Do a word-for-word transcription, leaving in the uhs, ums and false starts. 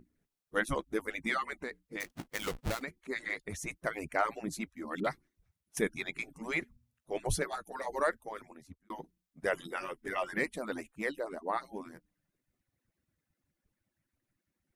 Por eso, definitivamente, eh, en los planes que existan en cada municipio, ¿verdad?, se tiene que incluir cómo se va a colaborar con el municipio de la, de la derecha, de la izquierda, de abajo. De...